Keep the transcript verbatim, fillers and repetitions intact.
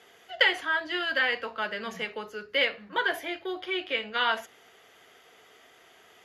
にじゅうだいさんじゅうだいとかでの整骨ってまだ成功経験が